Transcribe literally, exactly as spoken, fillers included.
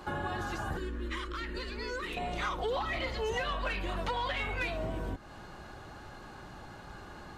Why does nobody believe me?